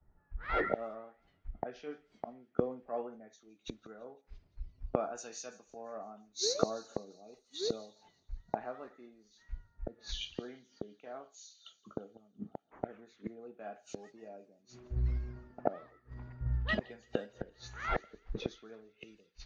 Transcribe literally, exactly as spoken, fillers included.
Uh, I should. I'm going probably next week to grill, but as I said before, I'm scarred for life. So I have like these extreme freakouts because um, I have this really bad phobia against uh, against dentists. I just really hate it.